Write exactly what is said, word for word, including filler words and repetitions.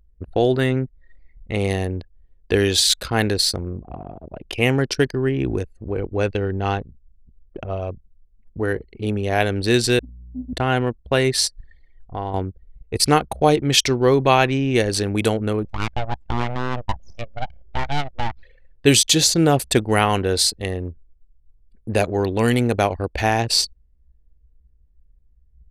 unfolding, and there's kind of some uh, like camera trickery with where, whether or not uh, where Amy Adams is at time or place. Um, it's not quite Mister Robot-y, as in we don't know exactly what's going on. There's just enough to ground us in that we're learning about her past,